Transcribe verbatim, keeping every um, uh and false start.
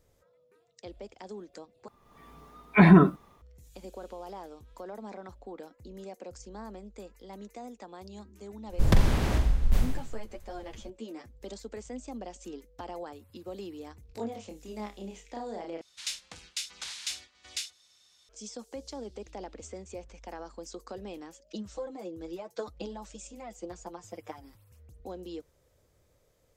El pez adulto es de cuerpo ovalado, color marrón oscuro y mide aproximadamente la mitad del tamaño de una abeja. Nunca fue detectado en Argentina, pero su presencia en Brasil, Paraguay y Bolivia pone a Argentina en estado de alerta. Si sospecha o detecta la presencia de este escarabajo en sus colmenas, informe de inmediato en la oficina del SENASA más cercana o envíe